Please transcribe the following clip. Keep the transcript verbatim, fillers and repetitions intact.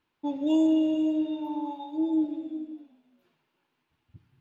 Woo!